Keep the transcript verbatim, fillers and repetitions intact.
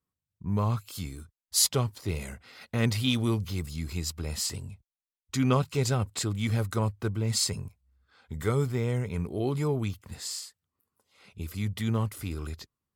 Mark you, stop there, and he will give you his blessing. Do not get up till you have got the blessing. Go there in all your weakness. If you do not feel it,